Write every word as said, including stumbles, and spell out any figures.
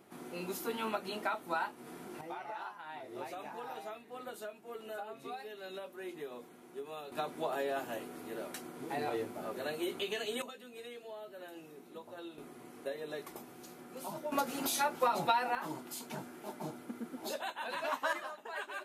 Kung gusto nyo maging kapwa, hayahay. O, sample na, sample na, sample na jingle na Love Radio. Yung mga kapwa hayahay. You know. O, kanang, eh, kanang inyo ka yung gini mo ha, kanang local dialect. Gusto ko maging kapwa para...